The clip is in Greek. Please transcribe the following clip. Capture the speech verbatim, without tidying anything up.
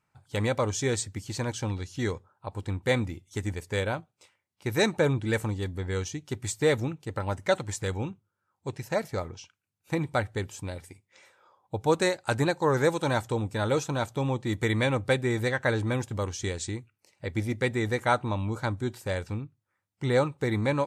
για μια παρουσίαση π.χ. σε ένα ξενοδοχείο από την Πέμπτη για τη Δευτέρα και δεν παίρνουν τηλέφωνο για επιβεβαίωση και πιστεύουν, και πραγματικά το πιστεύουν, ότι θα έρθει ο άλλος. Δεν υπάρχει περίπτωση να έρθει. Οπότε, αντί να κοροϊδεύω τον εαυτό μου και να λέω στον εαυτό μου ότι περιμένω πέντε ή δέκα καλεσμένους στην παρουσίαση, επειδή πέντε ή δέκα άτομα μου είχαν πει ότι θα έρθουν, πλέον περιμένω